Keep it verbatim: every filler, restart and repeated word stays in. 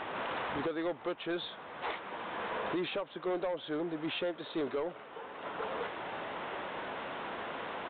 You've got the old butchers. These shops are going down soon. They'd be ashamed to see them go.